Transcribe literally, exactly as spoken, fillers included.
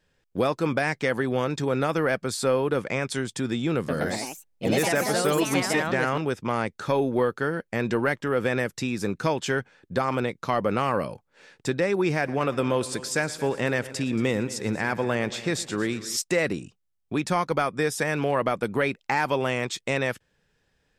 Welcome back, everyone, to another episode of Answers to the Universe. In this episode, we sit down with my co-worker and director of N F Ts and Culture, Dominic Carbonaro. Today, we had one of the most successful N F T mints in Avalanche history, Steady. We talk about this and more about the great Avalanche N F T.